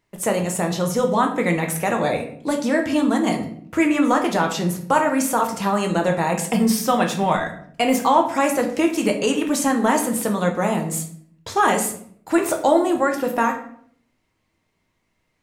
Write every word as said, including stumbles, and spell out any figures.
Setting essentials you'll want for your next getaway, like European linen, premium luggage options, buttery soft Italian leather bags, and so much more. And is all priced at fifty to eighty percent less than similar brands. Plus, Quince only works with fact-